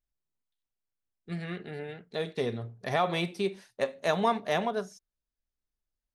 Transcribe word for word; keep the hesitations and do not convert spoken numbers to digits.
Uhum, uhum, eu entendo. É realmente é, é uma, é uma das.